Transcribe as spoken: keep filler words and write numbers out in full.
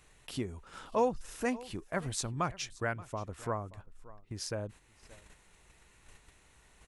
you. Oh, thank you ever so much, Grandfather Frog, he said.